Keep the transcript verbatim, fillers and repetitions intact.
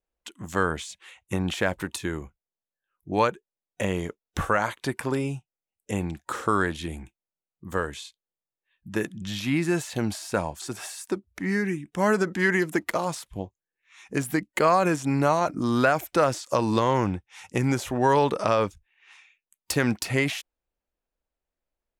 verse in chapter two. What a practically encouraging verse. That Jesus himself, so this is the beauty, part of the beauty of the gospel, is that God has not left us alone in this world of temptation.